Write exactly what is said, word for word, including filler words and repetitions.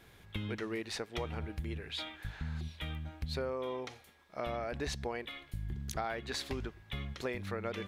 with a radius of one hundred meters. So uh, at this point, I just flew the plane for another